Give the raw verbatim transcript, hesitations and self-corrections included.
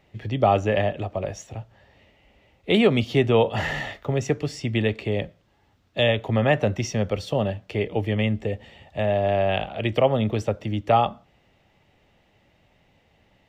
di base è la palestra. E io mi chiedo come sia possibile che, eh, come me, tantissime persone che ovviamente eh, ritrovano in questa attività